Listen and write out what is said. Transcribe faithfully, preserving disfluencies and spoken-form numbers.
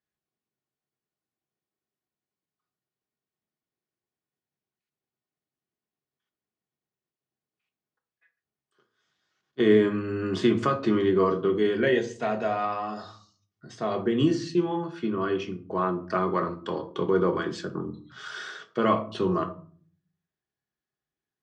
Ehm, sì, infatti mi ricordo che lei è stata, stava benissimo fino ai cinquanta quarantotto, poi dopo ha iniziato. Però, insomma,